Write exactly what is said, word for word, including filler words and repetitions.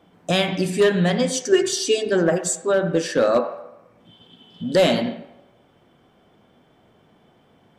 And if you have managed to exchange the light square bishop, then